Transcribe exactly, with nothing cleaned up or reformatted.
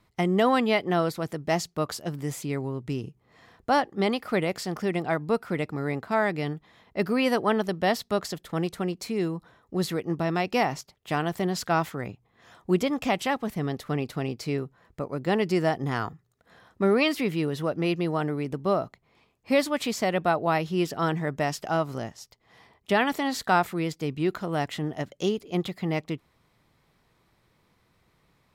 and no one yet knows what the best books of this year will be. But many critics, including our book critic Maureen Corrigan, agree that one of the best books of twenty twenty-two was written by my guest, Jonathan Escoffery. We didn't catch up with him in twenty twenty-two, but we're going to do that now. Maureen's review is what made me want to read the book. Here's what she said about why he's on her best of list. Jonathan Escoffery's debut collection of eight interconnected